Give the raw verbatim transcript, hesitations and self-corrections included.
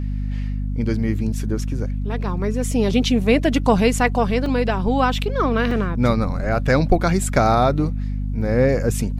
em dois mil e vinte, se Deus quiser. Legal, mas assim, a gente inventa de correr e sai correndo no meio da rua? Acho que não, né, Renato? Não, não, é até um pouco arriscado, né, assim,